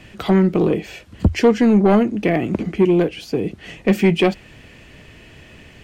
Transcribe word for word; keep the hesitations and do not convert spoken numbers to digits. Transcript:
Common belief. Children won't gain computer literacy if you just